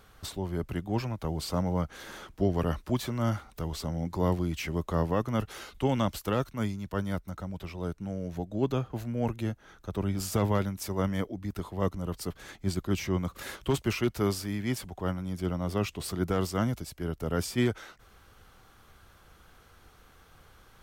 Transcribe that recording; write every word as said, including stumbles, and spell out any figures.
условия Пригожина, того самого повара Путина, того самого главы ЧВК «Вагнер», то он абстрактно и непонятно кому-то желает Нового года в морге, который завален телами убитых вагнеровцев и заключенных, то спешит заявить буквально неделю назад, что Солидар занят, и теперь это Россия.